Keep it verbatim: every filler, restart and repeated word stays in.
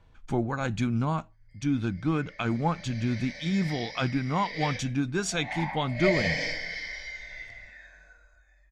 For what I do not do the good, I want to do the evil. I do not want to do this, I keep on doing.